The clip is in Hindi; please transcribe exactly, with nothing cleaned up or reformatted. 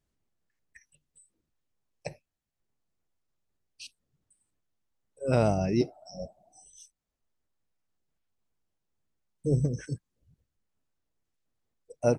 हाँ ये